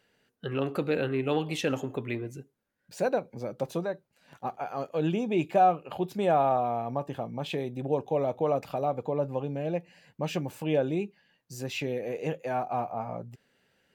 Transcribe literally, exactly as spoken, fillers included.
אני לא מקבל, אני לא מרגיש שאנחנו מקבלים את זה. בסדר, אתה צודק. לי בעיקר, חוץ מה, אמרתי לך, מה שדיברו על כל, כל ההתחלה וכל הדברים האלה, מה שמפריע לי, זה